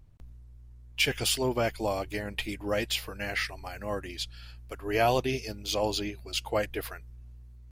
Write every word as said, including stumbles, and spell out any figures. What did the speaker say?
Czechoslovak law guaranteed rights for national minorities, but reality in Zaolzie was quite different.